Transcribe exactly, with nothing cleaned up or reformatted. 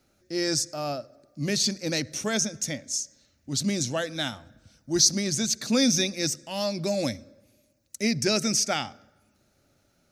is uh, mentioned in a present tense, which means right now, which means this cleansing is ongoing. It doesn't stop.